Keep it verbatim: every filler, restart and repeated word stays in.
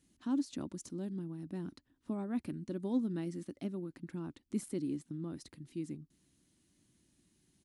Hardest job was to learn my way about, for I reckon that of all the mazes that ever were contrived, this city is the most confusing.